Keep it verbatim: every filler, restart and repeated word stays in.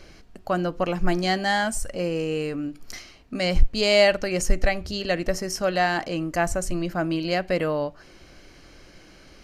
cuando por las mañanas eh, me despierto y estoy tranquila. Ahorita estoy sola en casa sin mi familia, pero